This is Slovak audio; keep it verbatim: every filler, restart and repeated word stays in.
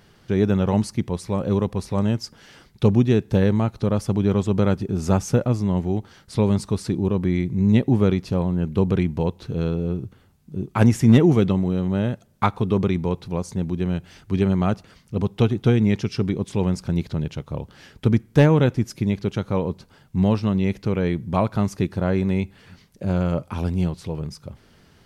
že jeden rómsky posla, europoslanec, to bude téma, ktorá sa bude rozoberať zase a znovu. Slovensko si urobí neuveriteľne dobrý bod. Ani si neuvedomujeme, ako dobrý bod vlastne budeme, budeme mať, lebo to, to je niečo, čo by od Slovenska nikto nečakal. To by teoreticky niekto čakal od možno niektorej balkánskej krajiny, ale nie od Slovenska.